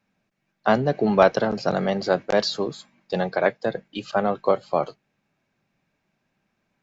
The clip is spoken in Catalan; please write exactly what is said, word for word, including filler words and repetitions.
Han de combatre els elements adversos, tenen caràcter i fan el cor fort.